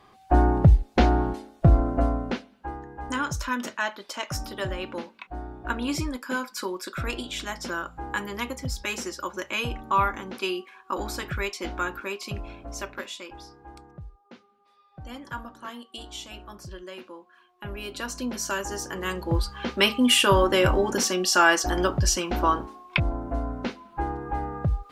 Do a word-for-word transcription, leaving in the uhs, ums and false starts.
Now it's time to add the text to the label. I'm using the curve tool to create each letter, and the negative spaces of the A, R and D are also created by creating separate shapes. Then I'm applying each shape onto the label and readjusting the sizes and angles, making sure they are all the same size and look the same font.